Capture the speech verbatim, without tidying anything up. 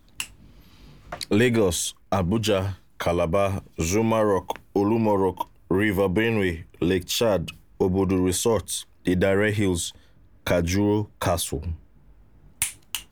Lagos, Abuja, Calabar, Zuma Rock, Olumo Rock, River Benue, Lake Chad, Obudu Resort, Idare Hills, Kajuru Castle.